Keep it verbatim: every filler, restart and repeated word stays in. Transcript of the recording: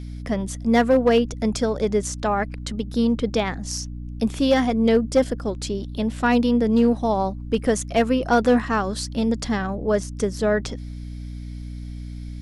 Never wait until it is dark to begin to dance, and Thea had no difficulty in finding the new hall because every other house in the town was deserted.